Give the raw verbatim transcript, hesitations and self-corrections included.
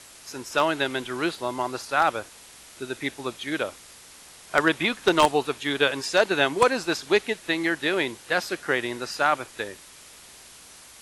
and selling them in Jerusalem on the Sabbath to the people of Judah. I rebuked the nobles of Judah and said to them, "What is this wicked thing you're doing, desecrating the Sabbath day?"